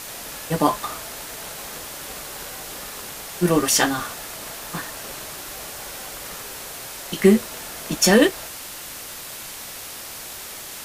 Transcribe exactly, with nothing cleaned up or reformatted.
やば。うろうろしちゃうな。行く？行っちゃう？